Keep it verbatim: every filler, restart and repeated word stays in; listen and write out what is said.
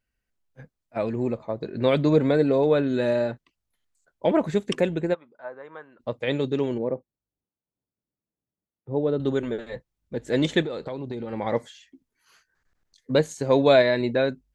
اقوله لك حاضر. نوع الدوبرمان اللي هو ال... عمرك ما شفت كلب كده بيبقى دايما قاطعين له ديله من ورا؟ هو ده الدوبرمان. ما تسالنيش ليه بيقطعوا له ديله، انا ما اعرفش. بس هو يعني ده